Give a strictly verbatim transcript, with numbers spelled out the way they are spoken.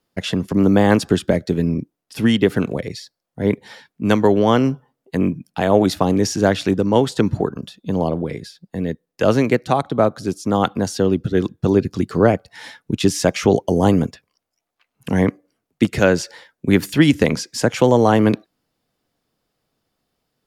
action from the man's perspective in three different ways, right? Number one, and I always find this is actually the most important in a lot of ways, and it doesn't get talked about because it's not necessarily polit- politically correct, which is sexual alignment, right? Because we have three things: sexual alignment,